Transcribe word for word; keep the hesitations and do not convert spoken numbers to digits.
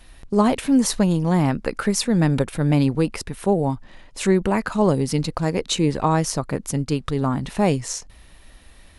Light from the swinging lamp that Chris remembered from many weeks before threw black hollows into Claggett Chew's eye sockets and deeply lined face.